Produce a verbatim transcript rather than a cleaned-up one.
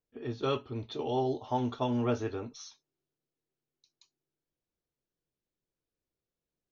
It is open to all Hong Kong residents.